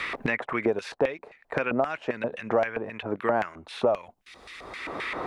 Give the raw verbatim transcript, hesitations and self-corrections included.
Next we get a stake, cut a notch in it, and drive it into the ground, so.